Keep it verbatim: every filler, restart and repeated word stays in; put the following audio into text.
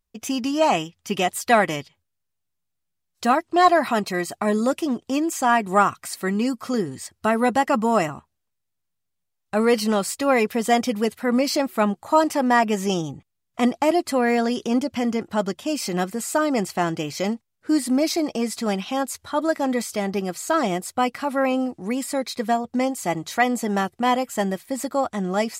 T D A to get started. Dark Matter Hunters are looking inside rocks for new clues by Rebecca Boyle. Original story presented with permission from Quanta Magazine, an editorially independent publication of the Simons Foundation, whose mission is to enhance public understanding of science by covering research developments and trends in mathematics and the physical and life